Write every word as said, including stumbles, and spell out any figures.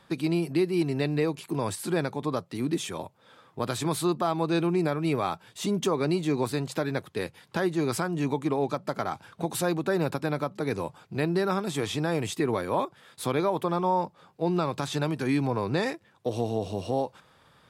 的にレディーに年齢を聞くのは失礼なことだって言うでしょう。私もスーパーモデルになるには身長がにじゅうごセンチ足りなくて体重がさんじゅうごキロ多かったから国際舞台には立てなかったけど、年齢の話はしないようにしてるわよ。それが大人の女のたしなみというものをね。おほほほほ。